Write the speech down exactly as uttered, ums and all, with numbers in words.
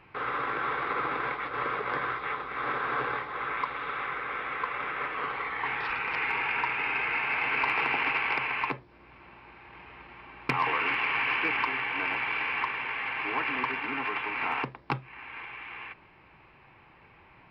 Coordinated Universal Time.